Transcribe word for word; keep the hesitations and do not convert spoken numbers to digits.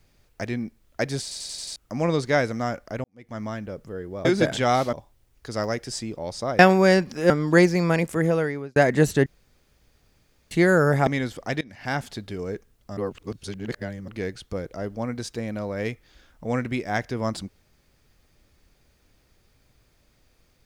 I didn't, I just, I'm one of those guys. I'm not, I don't make my mind up very well. It was okay. a job because I like to see all sides. And with um, raising money for Hillary, was that just a tier or how? I mean, it was, I didn't have to do it or gigs, but I wanted to stay in L A. I wanted to be active on some